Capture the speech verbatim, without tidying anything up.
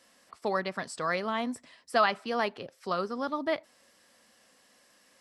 four different storylines. So I feel like it flows a little bit